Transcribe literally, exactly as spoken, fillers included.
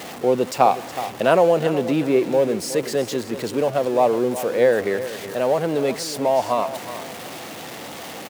or the top. And I don't want him to deviate more than six inches because we don't have a lot of room for error here. And I want him to make small hop.